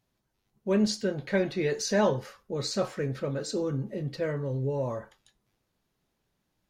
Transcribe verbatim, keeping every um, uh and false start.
Winston County itself was suffering from its own internal war.